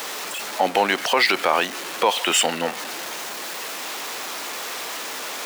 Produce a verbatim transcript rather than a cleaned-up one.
en banlieue proche de Paris, porte son nom.